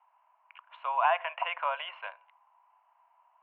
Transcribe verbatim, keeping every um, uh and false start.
So I can take a listen.